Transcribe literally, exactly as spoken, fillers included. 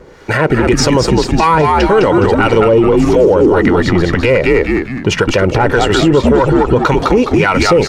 Happy to get some of his five turnovers out of the way before the regular season began. The stripped-down Packers receiver core looked completely out of sync.